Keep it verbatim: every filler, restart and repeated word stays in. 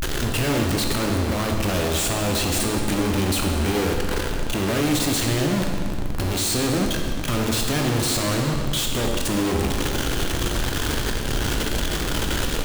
and carried this kind of byplay as far as he thought the audience would bear it. He raised his hand, and the servant, understanding the sign, stopped the organ.